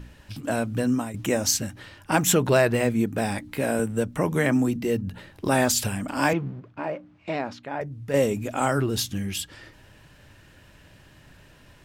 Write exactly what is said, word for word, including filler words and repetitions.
Uh, been my guest. I'm so glad to have you back. Uh, the program we did last time, I I ask, I beg our listeners